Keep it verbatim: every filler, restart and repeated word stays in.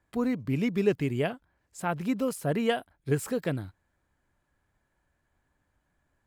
ᱯᱩᱨᱤ ᱵᱤᱞᱤ ᱵᱤᱞᱟᱹᱛᱤ ᱨᱮᱭᱟᱜ ᱥᱟᱫᱜᱤ ᱫᱚ ᱥᱟᱹᱨᱤᱭᱟᱜ ᱨᱟᱹᱥᱠᱟᱹ ᱠᱟᱱᱟ ᱾